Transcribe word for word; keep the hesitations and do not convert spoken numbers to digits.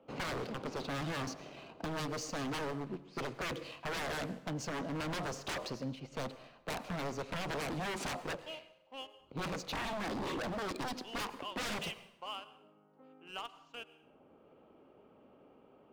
fight opposite our house, and we were saying, oh, sort of good, hello, and, and so on. And my mother stopped us and she said, that fellow is a father like yourself, but he has child like you, and he eats black bread.